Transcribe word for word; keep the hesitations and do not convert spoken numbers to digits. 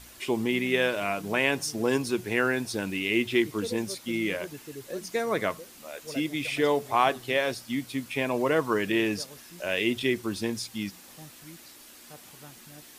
social media, uh, Lance Lynn's appearance on the A J Brzezinski. Uh, it's kind of like a, a T V show, podcast, YouTube channel, whatever it is. Uh, A J Brzezinski's